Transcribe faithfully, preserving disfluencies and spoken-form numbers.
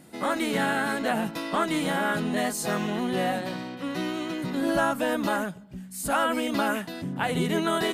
On the under, on the under, some love and ma, sorry ma, I didn't know they